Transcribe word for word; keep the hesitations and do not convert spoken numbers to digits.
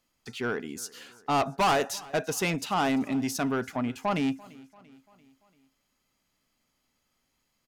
securities. Uh, but at the same time, in December twenty twenty,